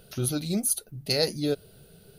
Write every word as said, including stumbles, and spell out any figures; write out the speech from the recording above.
Schlüsseldienst, der ihr